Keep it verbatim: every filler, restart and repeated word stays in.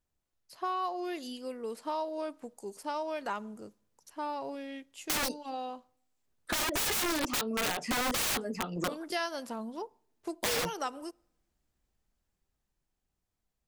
사월 이글루, 사월 북극, 사월 남극, 사월 아니, 추워. 존재하는 장소야, 존재하는 장소. 존재하는 장소? 북극이랑 남극